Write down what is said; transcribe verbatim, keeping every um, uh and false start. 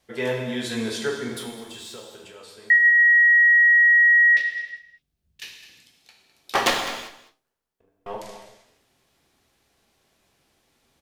Again, using the stripping tool, which is self-adjusting. Now,